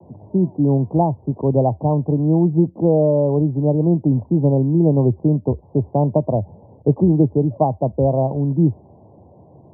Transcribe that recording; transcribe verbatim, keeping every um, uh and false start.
City, un classico della country music, eh, originariamente incisa nel millenovecentosessantatré e qui invece rifatta per un disco